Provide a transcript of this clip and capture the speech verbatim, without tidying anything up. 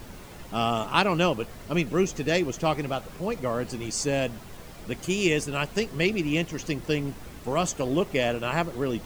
Uh, I don't know, but I mean, Bruce today was talking about the point guards, and he said the key is, and I think maybe the interesting thing for us to look at, and I haven't really